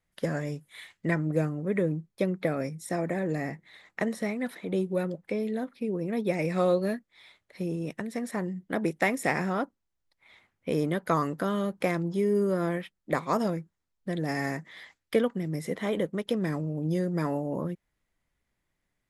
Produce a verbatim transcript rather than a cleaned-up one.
trời, nằm gần với đường chân trời, sau đó là ánh sáng nó phải đi qua một cái lớp khí quyển nó dày hơn á, thì ánh sáng xanh nó bị tán xạ hết, thì nó còn có cam với ờ, đỏ thôi, nên là cái lúc này mình sẽ thấy được mấy cái màu như màu